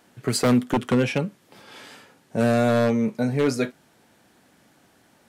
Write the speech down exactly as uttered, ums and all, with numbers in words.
percent good condition. Um, and here's the